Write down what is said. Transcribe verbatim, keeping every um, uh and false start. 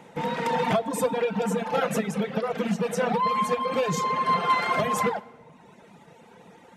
adusă de reprezentanță Inspectoratului Județean de Poliție București.